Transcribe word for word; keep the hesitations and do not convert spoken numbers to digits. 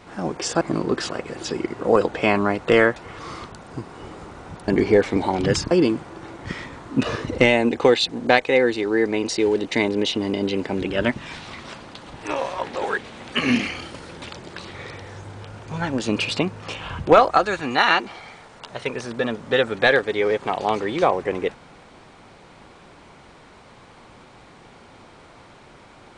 How exciting it looks like it. So your oil pan right there. Under here from Honda's. Lighting. And of course, back there is your rear main seal where the transmission and engine come together. Oh, Lord. Well, that was interesting. Well, other than that, I think this has been a bit of a better video, if not longer. You all are going to get